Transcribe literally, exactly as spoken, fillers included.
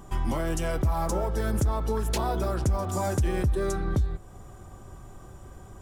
Мы не торопимся, пусть подождет водитель.